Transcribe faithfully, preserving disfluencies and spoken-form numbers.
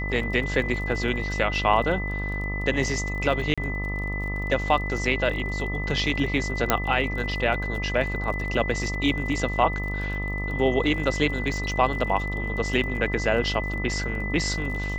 Den, den fände ich persönlich sehr schade. Denn es ist, glaube ich, eben der Fakt, dass jeder eben so unterschiedlich ist und seine eigenen Stärken und Schwächen hat. Ich glaube, es ist eben dieser Fakt, wo, wo eben das Leben ein bisschen spannender macht und, und das Leben in der Gesellschaft ein bisschen, bisschen